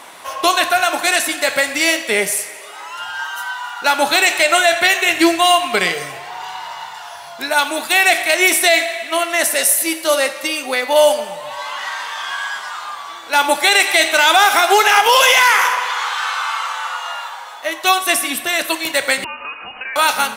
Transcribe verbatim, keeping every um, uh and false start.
¿Dónde están las mujeres independientes? Las mujeres que no dependen de un hombre. Las mujeres que dicen, no necesito de ti, huevón. Las mujeres que trabajan una bulla. Entonces, si ustedes son independientes, trabajan